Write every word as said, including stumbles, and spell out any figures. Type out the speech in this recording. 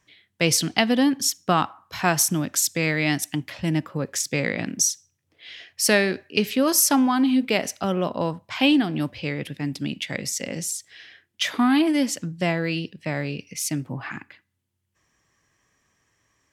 based on evidence, but personal experience and clinical experience. So if you're someone who gets a lot of pain on your period with endometriosis, try this very, very simple hack.